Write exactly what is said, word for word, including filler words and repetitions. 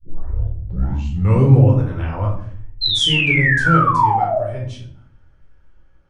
No more than an hour. It seemed an eternity of apprehension.